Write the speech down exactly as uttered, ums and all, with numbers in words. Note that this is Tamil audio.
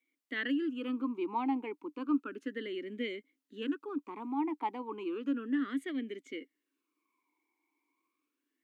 தரையில் இறங்கும் விமானங்கள் புத்தகம் படிச்சதுல இருந்து எனக்கும் தரமான கதை ஒண்ணு எழுதணும்னு ஆசை வந்துருச்சு.